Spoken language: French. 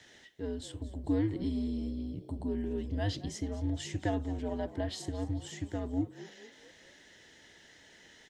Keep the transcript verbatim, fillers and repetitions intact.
euh, sur Google et Google Images, et c'est vraiment super beau. Genre la plage, c'est vraiment super beau.